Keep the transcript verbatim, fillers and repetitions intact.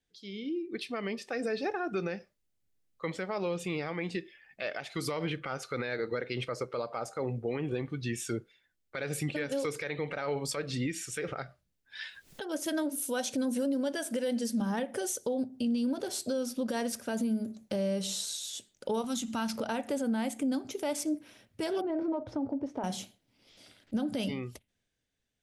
que ultimamente tá exagerado, né? Como você falou, assim, realmente, é, acho que os ovos de Páscoa, né, agora que a gente passou pela Páscoa, é um bom exemplo disso. Parece, assim, que eu, as pessoas querem comprar ovo só disso, sei lá. Você não, acho que não viu nenhuma das grandes marcas ou em nenhuma das, dos lugares que fazem é, ovos de Páscoa artesanais que não tivessem pelo menos uma opção com pistache. Não tem. Sim.